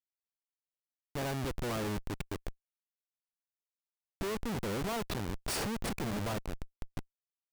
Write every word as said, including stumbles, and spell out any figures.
並んでこられる。そういう意味でおばあちゃん、スーツ着のおばあちゃん。